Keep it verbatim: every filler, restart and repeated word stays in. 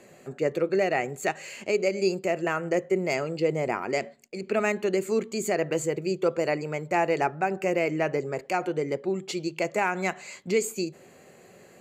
Pietro Clerenza e dell'Interland Tenneo in generale. Il provento dei furti sarebbe servito per alimentare la bancarella del mercato delle pulci di Catania, gestita